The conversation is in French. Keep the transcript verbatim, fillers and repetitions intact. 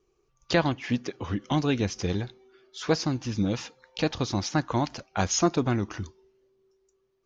quarante-huit rue André Gastel, soixante-dix-neuf, quatre cent cinquante à Saint-Aubin-le-Cloud